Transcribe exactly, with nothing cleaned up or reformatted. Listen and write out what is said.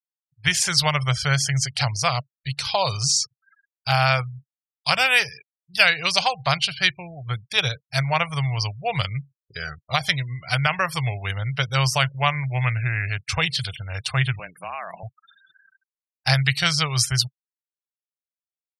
this is one of the first things that comes up because uh, I don't know, you know, it was a whole bunch of people that did it, and one of them was a woman. Yeah. I think a number of them were women, but there was like one woman who had tweeted it, and her tweeted went viral. And because it was this